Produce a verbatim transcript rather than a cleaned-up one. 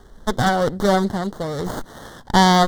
uh, dorm counselors. Um,